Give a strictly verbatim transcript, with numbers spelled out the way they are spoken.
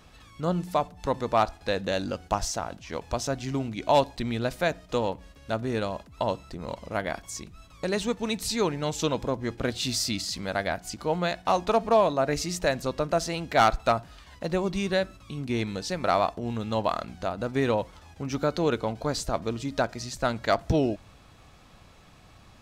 non fa proprio parte del passaggio. Passaggi lunghi ottimi, l'effetto davvero ottimo ragazzi. E le sue punizioni non sono proprio precisissime ragazzi. Come altro pro la resistenza ottantasei in carta, e devo dire in game sembrava un novanta. Davvero un giocatore con questa velocità che si stanca poco.